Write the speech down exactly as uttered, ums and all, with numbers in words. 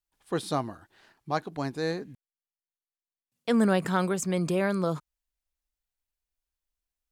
for summer. Michael Puente. Illinois Congressman Darren LaHood